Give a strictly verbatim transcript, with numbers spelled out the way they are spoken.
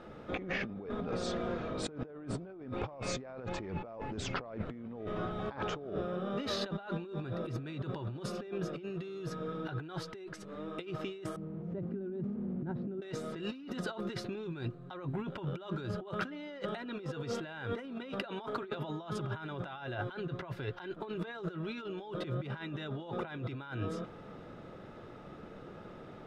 prosecution witness, so there is no impartiality about this tribunal at all. This Shabab movement is made up of Muslims, Hindus, agnostics, atheists, secularists, nationalists. The leaders of this movement are a group of bloggers who are clear enemies of Islam. They make a mockery of Allah subhanahu wa ta'ala and the Prophet and unveil the real motive behind their war crime demands.